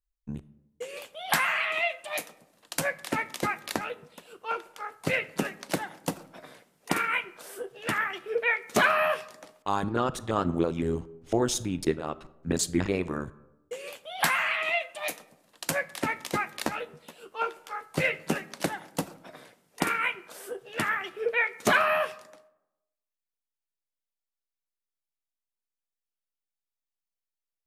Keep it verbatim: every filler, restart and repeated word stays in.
I'm not done, will you? Force beat it up, misbehavior.